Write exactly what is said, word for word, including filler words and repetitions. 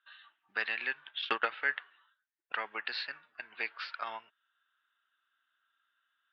Benylin, Sudafed, Robitussin, and Vicks, among